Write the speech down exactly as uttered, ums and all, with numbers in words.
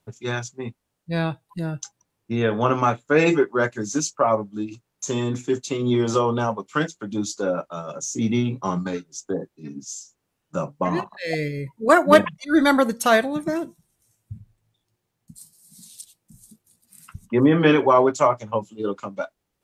if you ask me. Yeah, yeah. Yeah, one of my favorite records, this is probably ten, fifteen years old now, but Prince produced a, a C D on Mavis that is the bomb. Really? What, what, yeah. Do you remember the title of that? Give me a minute while we're talking. Hopefully it'll come back.